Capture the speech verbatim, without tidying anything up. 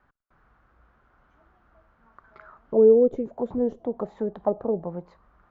ой очень вкусная штука все это попробовать